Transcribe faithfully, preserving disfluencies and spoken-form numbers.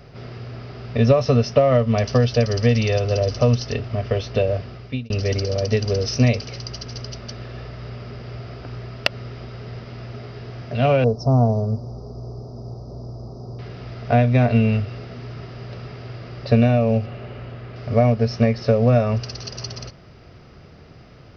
It was also the star of my first ever video that I posted, my first uh, feeding video I did with a snake. And over the time, I've gotten to know about the snake so well